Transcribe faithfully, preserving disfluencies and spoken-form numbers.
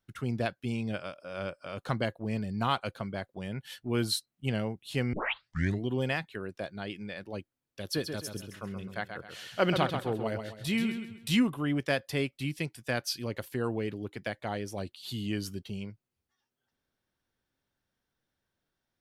between that being a, a, a comeback win and not a comeback win was, you know, him being a little inaccurate that night. And, and like, that's it. That's, that's the determining factor. factor. I've been I've talking, talking for a while. while. Do you, do you agree with that take? Do you think that that's like a fair way to look at that guy as like, he is the team?